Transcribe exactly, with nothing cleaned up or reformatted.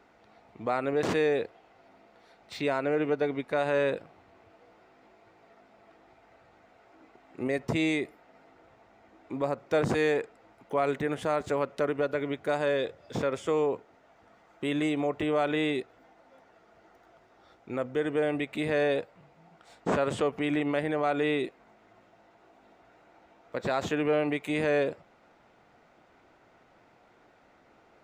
बानवे से छियानवे रुपये तक बिका है। मेथी बहत्तर से क्वालिटी अनुसार चौहत्तर रुपये तक बिका है। सरसों पीली मोटी वाली नब्बे रुपये में बिकी है। सरसों पीली महीन वाली पचासी रुपये में बिकी है।